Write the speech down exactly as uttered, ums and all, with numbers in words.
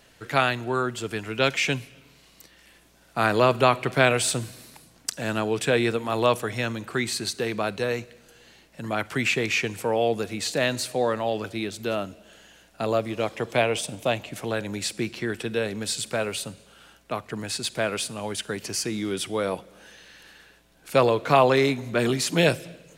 for kind words of introduction. I love Doctor Patterson, and I will tell you that my love for him increases day by day, and my appreciation for all that he stands for and all that he has done. I love you, Doctor Patterson. Thank you for letting me speak here today. Missus Patterson, Doctor Missus Patterson, always great to see you as well. Fellow colleague, Bailey Smith.